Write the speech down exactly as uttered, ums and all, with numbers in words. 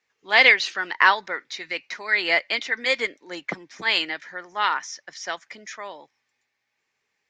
Letters from Albert to Victoria intermittently complain of her loss of self-control.